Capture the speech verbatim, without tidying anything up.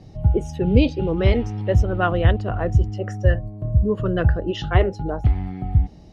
ist für mich im Moment die bessere Variante, als sich Texte nur von der K I schreiben zu lassen.